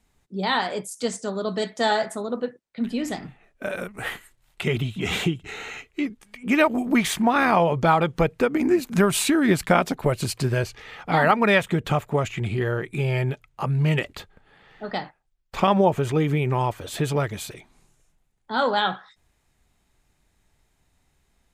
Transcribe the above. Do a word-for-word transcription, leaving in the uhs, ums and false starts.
Yeah, it's just a little bit, uh, it's a little bit confusing. Uh, Katie, you know, we smile about it, but I mean, there's, there's serious consequences to this. All yeah. right, I'm going to ask you a tough question here in a minute. Okay. Tom Wolf is leaving office. His legacy. Oh, wow.